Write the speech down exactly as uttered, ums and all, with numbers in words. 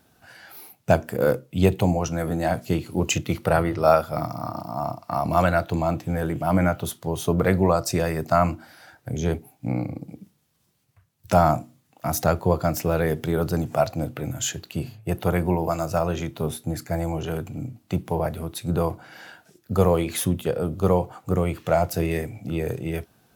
tak je to možné v nejakých určitých pravidlách a, a, a máme na to mantinely, máme na to spôsob, regulácia je tam. Takže tá Stavková kancelária je prirodzený partner pre nás všetkých. Je to regulovaná záležitosť, dneska nemôže typovať hocikdo. Gro ich, súťa, gro, gro ich práce je, je, je